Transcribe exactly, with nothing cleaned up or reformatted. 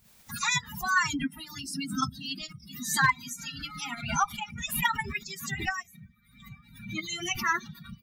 and find the pre-league suites located inside the stadium area. Okay, please come and register, guys. อย่าลืมนะคะ